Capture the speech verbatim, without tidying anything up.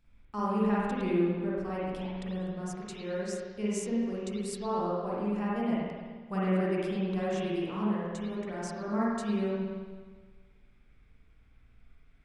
All you have to do, replied the captain of the musketeers, is simply to swallow what you have in it, whenever the king does you the honor to address a remark to you.